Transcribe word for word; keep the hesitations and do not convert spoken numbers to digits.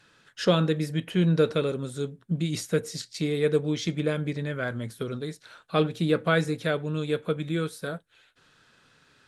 Şu anda biz bütün datalarımızı bir istatistikçiye ya da bu işi bilen birine vermek zorundayız. Halbuki yapay zeka bunu yapabiliyorsa